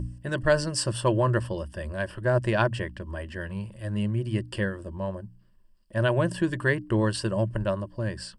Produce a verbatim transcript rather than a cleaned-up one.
In the presence of so wonderful a thing, I forgot the object of my journey and the immediate care of the moment, and I went through the great doors that opened on the place.